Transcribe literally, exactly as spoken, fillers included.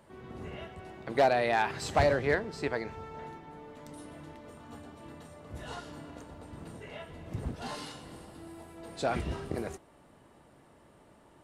I've got a uh, spider here. Let's see if I can. So I'm gonna.